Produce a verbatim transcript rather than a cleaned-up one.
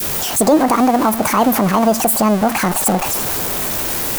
Sie ging unter anderem auf Betreiben von Heinrich Christian Burckhardt zurück.